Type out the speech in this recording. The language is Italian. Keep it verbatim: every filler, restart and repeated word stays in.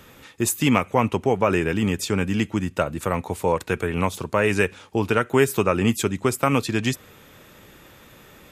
e stima quanto può valere l'iniezione di liquidità di Francoforte per il nostro paese. Oltre a questo, dall'inizio di quest'anno si registra